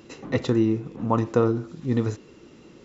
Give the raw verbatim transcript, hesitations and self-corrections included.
actually monitor universe